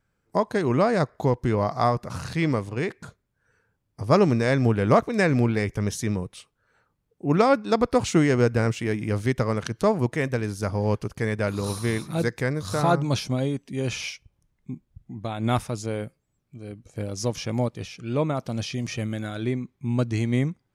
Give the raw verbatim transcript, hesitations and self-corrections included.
אוקיי, הוא לא היה קופי או הארט הכי מבריק, אבל הוא מנהל מולה, לא רק מנהל מולה את המשימות. הוא לא, לא בטוח שהוא יהיה באדם שיביא את הרעיון הכי טוב, והוא כן ידע לזהות, הוא כן ידע להוביל. חד, זה כן חד אתה... משמעית, יש בענף הזה, ועזוב שמות, יש לא מעט אנשים שהם מנהלים מדהימים,